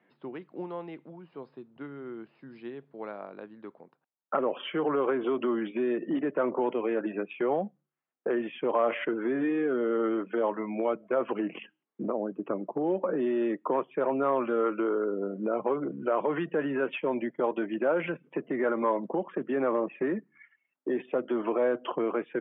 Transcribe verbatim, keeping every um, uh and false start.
historique. On en est où sur ces deux sujets pour la, la ville de Contes? Alors, sur le réseau d'eau usée, il est en cours de réalisation et il sera achevé euh, vers le mois d'avril. Non, il est en cours. Et concernant le, le, la, re, la revitalisation du cœur de village, c'est également en cours, c'est bien avancé et ça devrait être réceptif